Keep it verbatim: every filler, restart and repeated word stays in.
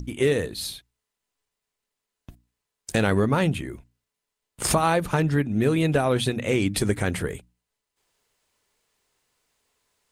He is. And I remind you, five hundred million dollars in aid to the country.